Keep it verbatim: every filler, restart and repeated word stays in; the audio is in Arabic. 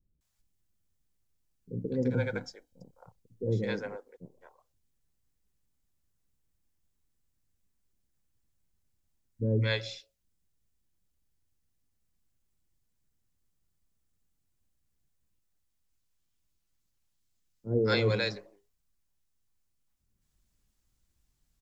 انت كده انت كده كده كده كسبت. كده مش هي زي كده. ما تقول. ماشي. ماشي. ايوه ايوه لازم. لازم.